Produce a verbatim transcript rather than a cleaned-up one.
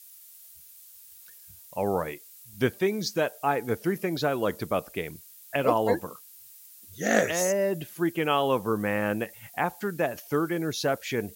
All right. The things that I, the three things I liked about the game. Ed okay. Oliver. Yes. Ed freaking Oliver, man. After that third interception,